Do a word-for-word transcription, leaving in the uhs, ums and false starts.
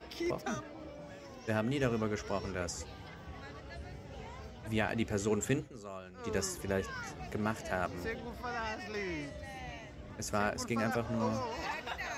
Wir haben nie darüber gesprochen, dass wir die Personen finden sollen, die das vielleicht gemacht haben. Es war, es ging einfach nur